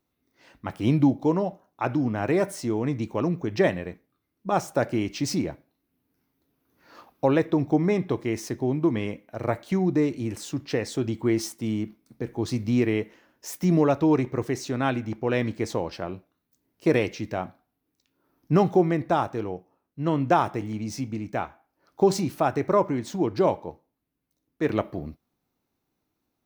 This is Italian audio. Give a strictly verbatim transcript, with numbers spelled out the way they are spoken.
ma che inducono ad una reazione di qualunque genere, basta che ci sia. Ho letto un commento che secondo me racchiude il successo di questi, per così dire, stimolatori professionali di polemiche social, che recita: non commentatelo, non dategli visibilità, così fate proprio il suo gioco. Per l'appunto.